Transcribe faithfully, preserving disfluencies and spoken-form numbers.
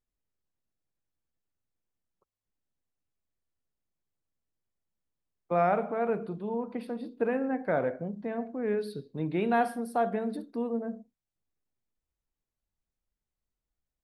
Claro, claro, é tudo questão de treino, né, cara? É com o tempo isso. Ninguém nasce sabendo de tudo, né?